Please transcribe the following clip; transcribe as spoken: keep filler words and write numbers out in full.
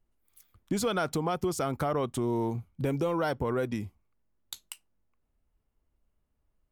This one are tomatoes and carrot. Oh, them don't ripe already.